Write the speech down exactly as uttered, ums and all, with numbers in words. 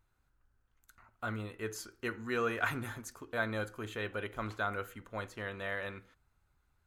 I mean, it's it really. I know it's I know it's cliche, but it comes down to a few points here and there, and